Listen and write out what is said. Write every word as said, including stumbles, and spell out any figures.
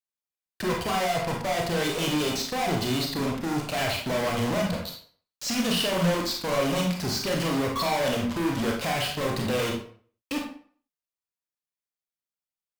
to apply our proprietary eighty-eight strategies to improve cash flow on your rentals. See the show notes for a link to schedule your call and improve your cash flow today